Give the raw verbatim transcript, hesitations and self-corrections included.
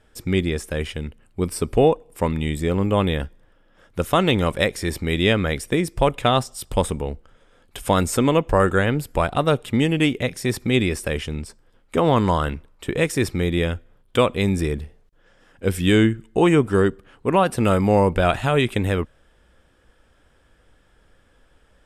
media station, with support from New Zealand On Air. The funding of Access Media makes these podcasts possible. To find similar programs by other community access media stations, go online to access media dot n z. If you or your group would like to know more about how you can have a